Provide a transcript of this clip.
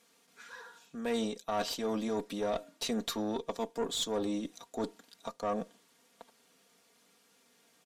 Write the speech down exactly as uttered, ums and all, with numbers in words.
Mei aa hlio liopi ah thingthu a va porh sual i a kut a kangh.